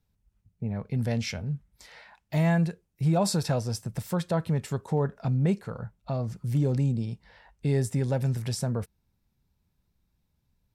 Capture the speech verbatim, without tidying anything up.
you know, invention. And he also tells us that the first document to record a maker of violini is the eleventh of December,